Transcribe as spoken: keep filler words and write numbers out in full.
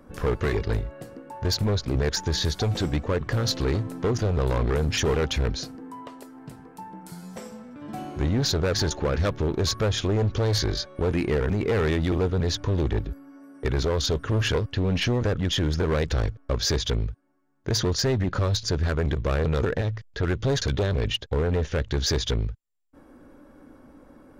appropriately. This mostly makes the system to be quite costly, both on the longer and shorter terms. The use of X is quite helpful, especially in places where the air in the area you live in is polluted. It is also crucial to ensure that you choose the right type of system. This will save you costs of having to buy another X to replace a damaged or ineffective system.